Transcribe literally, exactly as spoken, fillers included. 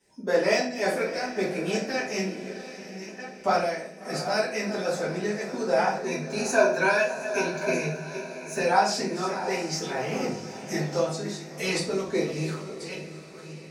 Belén, Éfrata, pequeñita en, para estar entre las familias de Judá, de ti saldrá el que será Señor de Israel. Entonces, esto es lo que dijo.